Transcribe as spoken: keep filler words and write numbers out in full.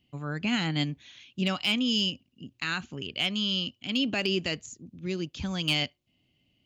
over again. And, you know, any athlete, any anybody that's really killing it